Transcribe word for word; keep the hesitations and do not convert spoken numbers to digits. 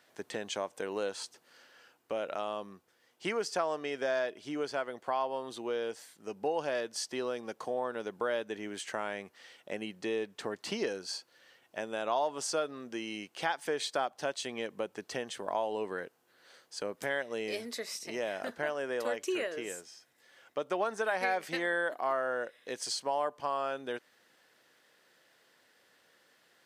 the Tinch off their list. But um, he was telling me that he was having problems with the bullhead stealing the corn or the bread that he was trying, and he did tortillas, and that all of a sudden the catfish stopped touching it, but the Tinch were all over it. So apparently, interesting. Yeah, apparently they like tortillas. But the ones that I have here are, it's a smaller pond. There's